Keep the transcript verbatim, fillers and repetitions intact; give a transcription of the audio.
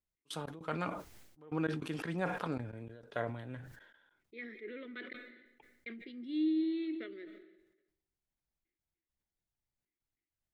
susah tuh karena benar-benar bikin keringatan ya cara mainnya. Ya, jadi lompat yang tinggi banget.